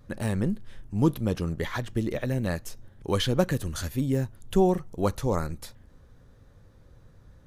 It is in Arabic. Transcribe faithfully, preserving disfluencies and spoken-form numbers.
آمن مدمج بحجب الإعلانات، وشبكة خفية تور وتورنت.